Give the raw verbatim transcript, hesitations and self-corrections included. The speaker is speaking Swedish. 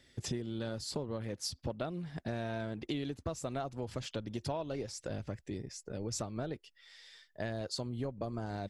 till Sårbarhetspodden. Det är ju lite passande att vår första digitala gäst är faktiskt Wissam Malik, som jobbar med